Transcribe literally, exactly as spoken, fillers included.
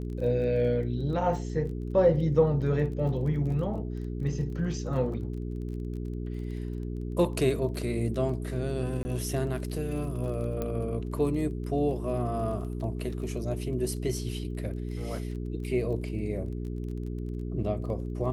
Euh, là, c'est pas évident de répondre oui ou non, mais c'est plus un oui. Ok, ok. Donc, euh, c'est un acteur euh, connu pour euh, donc quelque chose, un film de spécifique. Ouais. Ok, ok. D'accord. Pour